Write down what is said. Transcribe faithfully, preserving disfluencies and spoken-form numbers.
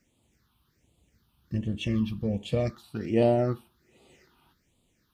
interchangeable checks that you have.